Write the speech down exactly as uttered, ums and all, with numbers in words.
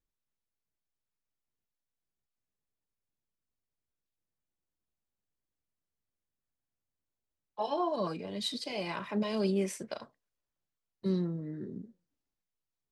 哦，原来是这样，还蛮有意思的。嗯。